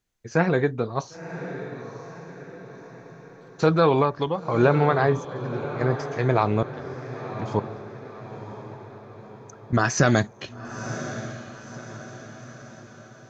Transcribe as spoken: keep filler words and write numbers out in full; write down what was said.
سهله جدا اصلا. تصدق والله اطلبها، اقول لها ماما انا عايز اكله معينه تتعمل على النار كده في الفرن مع سمك.